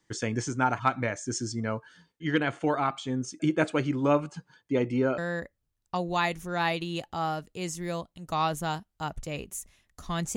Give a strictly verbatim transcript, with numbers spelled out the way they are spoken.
saying this is not a hot mess. This is, you know, you're going to have four options. He, that's why he loved the idea. A wide variety of Israel and Gaza updates. Content